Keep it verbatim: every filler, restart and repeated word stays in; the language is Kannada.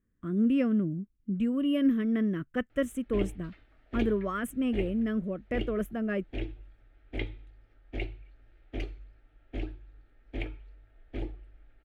ಅಂಗ್ಡಿಯವ್ನು ಡ್ಯೂರಿಯನ್ ಹಣ್ಣನ್ನ ಕತ್ತರ್ಸಿ ತೋರ್ಸ್ದ. ಅದ್ರ ವಾಸ್ನೆಗೆ ನಂಗ್ ಹೊಟ್ಟೆ ತೊಳಸ್ದಂಗಾಯ್ತು.